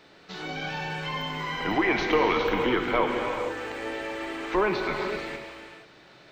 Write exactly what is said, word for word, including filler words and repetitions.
And we installers can be of help. For instance,